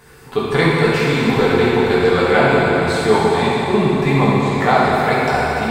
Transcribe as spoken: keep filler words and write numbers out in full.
trentacinque all'epoca della Grande Depressione, con un tema musicale fra i tanti